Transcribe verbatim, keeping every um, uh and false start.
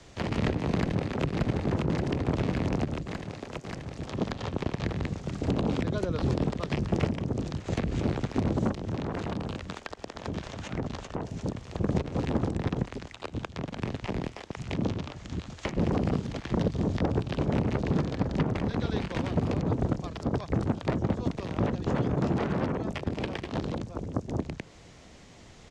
Legal della sotto,